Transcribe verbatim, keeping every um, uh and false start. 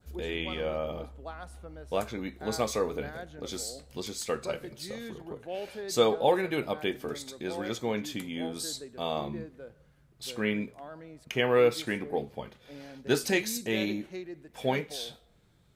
a uh, well actually we, let's not start with anything. Let's just let's just start typing stuff real quick. So all we're going to do an update first is we're just going to use um, screen camera screen to world point. This takes a point